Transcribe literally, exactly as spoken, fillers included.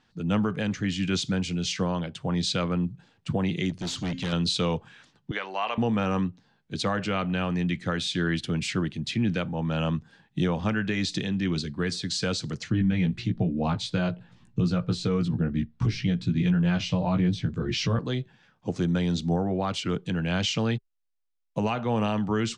The number of entries you just mentioned is strong at twenty-seven, twenty-eight this weekend. So we got a lot of momentum. It's our job now in the IndyCar Series to ensure we continue that momentum. You know, one hundred Days to Indy was a great success. Over three million people watched that, those episodes. We're going to be pushing it to the international audience here very shortly. Hopefully millions more will watch it internationally. A lot going on, Bruce.